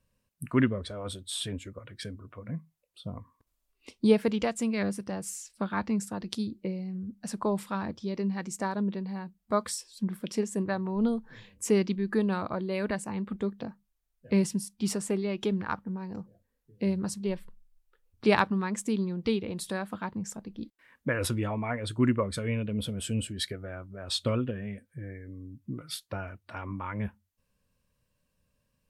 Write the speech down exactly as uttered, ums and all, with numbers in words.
Goodiebox er også et sindssygt godt eksempel på det. Så. Ja, fordi der tænker jeg også, at deres forretningsstrategi øh, altså går fra, at de er den her, de starter med den her boks, som du får tilsendt hver måned, til at de begynder at lave deres egne produkter, ja. øh, som de så sælger igennem abonnementet. Ja. Øh, og så bliver, bliver abonnementsdelen jo en del af en større forretningsstrategi. Men altså, vi har jo mange, altså Goodiebox er jo en af dem, som jeg synes, vi skal være, være stolte af. Øh, der, der er mange